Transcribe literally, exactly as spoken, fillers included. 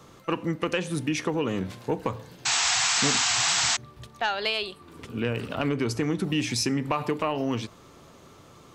Me protege dos bichos que eu vou lendo. Opa. Tá, eu leio aí. Leia aí. Ai, meu Deus, tem muito bicho. Você me bateu pra longe.